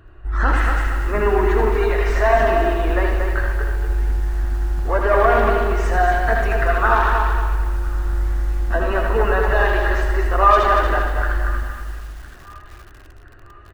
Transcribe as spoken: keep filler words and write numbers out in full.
خف من وجود إحسانه إليك ودوام إساءتك معه أن يكون ذلك استدراجا لك.